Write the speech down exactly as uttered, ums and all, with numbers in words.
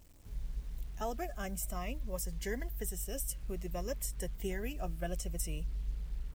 Albert Einstein was a German physicist who developed the theory of relativity.